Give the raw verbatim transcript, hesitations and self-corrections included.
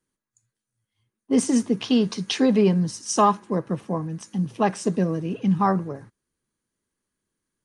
This is the key to Trivium's software performance and flexibility in hardware.